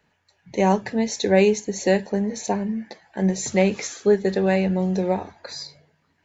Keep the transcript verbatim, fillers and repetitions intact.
The alchemist raised the circle in the sand, and the snake slithered away among the rocks.